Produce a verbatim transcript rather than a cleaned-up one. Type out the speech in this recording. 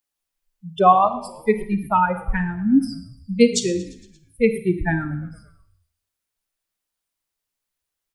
Dogs, fifty-five pounds. Bitches, fifty pounds.